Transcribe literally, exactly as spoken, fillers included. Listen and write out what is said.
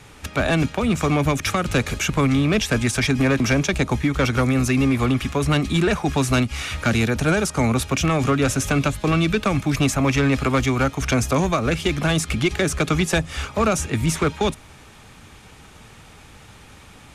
P N poinformował w czwartek. Przypomnijmy, czterdziestosiedmioletni Brzęczek jako piłkarz grał między innymi w Olimpii Poznań i Lechu Poznań. Karierę trenerską rozpoczynał w roli asystenta w Polonii Bytom, później samodzielnie prowadził Raków Częstochowa, Lechie Gdańsk, G K S Katowice oraz Wisłę Płock.